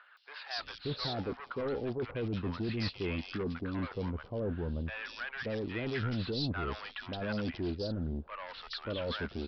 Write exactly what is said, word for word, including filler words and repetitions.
This habit so overpowered the good influence he had gained from the colored woman that it rendered him dangerous not only to his enemies, but also to his